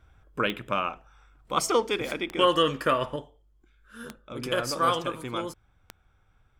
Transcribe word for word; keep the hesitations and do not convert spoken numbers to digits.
break apart. But I still did it. I did good. Well done, Carl. Oh, yeah, I'm not technically man.